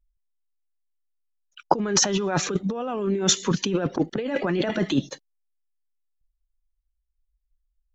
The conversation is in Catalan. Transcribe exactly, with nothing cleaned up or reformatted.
Començà a jugar a futbol a la Unió Esportiva Poblera quan era petit.